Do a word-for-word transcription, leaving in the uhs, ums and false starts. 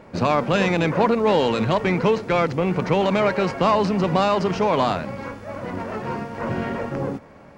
are playing an important role in helping Coast Guardsmen patrol America's thousands of miles of shoreline.